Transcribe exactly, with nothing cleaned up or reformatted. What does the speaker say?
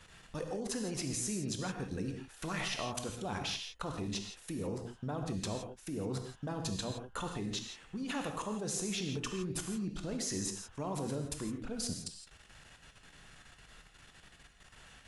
By alternating scenes rapidly, flash after flash, cottage, field, mountaintop, field, mountaintop, cottage, we have a conversation between three places rather than three persons.